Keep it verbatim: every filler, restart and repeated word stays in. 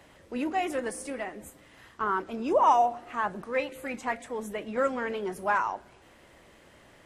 Well, you guys are the students, um, and you all have great free tech tools that you're learning as well.